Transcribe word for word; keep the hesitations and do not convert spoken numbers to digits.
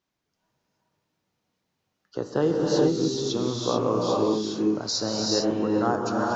Cathaba's suit soon followed suit by saying that he would not transfer